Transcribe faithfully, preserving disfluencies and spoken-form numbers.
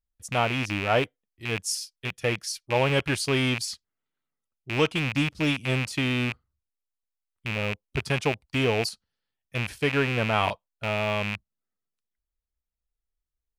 It's not easy, right? It's it takes rolling up your sleeves, looking deeply into, you know, potential deals and figuring them out. Um,